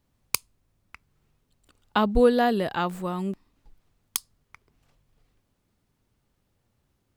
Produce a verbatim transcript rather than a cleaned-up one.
Abola le avɔa ŋu.